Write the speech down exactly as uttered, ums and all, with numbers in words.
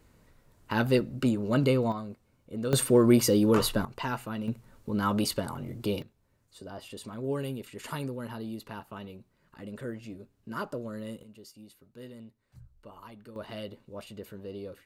Have it be one day long, and those four weeks that you would have spent on pathfinding will now be spent on your game. So that's just my warning. If you're trying to learn how to use pathfinding, I'd encourage you not to learn it and just use Forbidden, but I'd go ahead, watch a different video if